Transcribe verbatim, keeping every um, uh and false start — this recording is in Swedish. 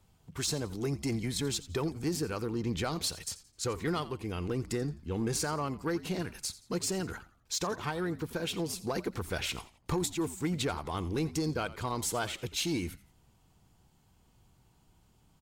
percent of LinkedIn users don't visit other leading job sites. So if you're not looking on LinkedIn, you'll miss out on great candidates like Sandra. Start hiring professionals like a professional. Post your free job on linkedin dot com slash achieve